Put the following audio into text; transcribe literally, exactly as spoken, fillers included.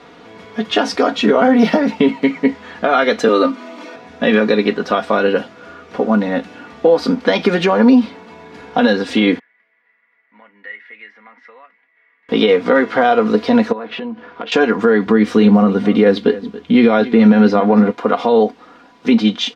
I just got you. I already have you. Oh, I got two of them. Maybe I've got to get the TIE Fighter to put one in it. Awesome. Thank you for joining me. I know there's a few modern day figures amongst a lot. But yeah, very proud of the Kenner collection. I showed it very briefly in one of the videos, but you guys being members, I wanted to put a whole vintage